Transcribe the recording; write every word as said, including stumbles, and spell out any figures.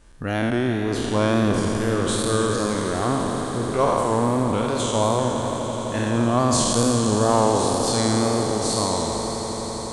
Randy was playing here spurs on the ground. We got around at his father, and I spin around and sing another song.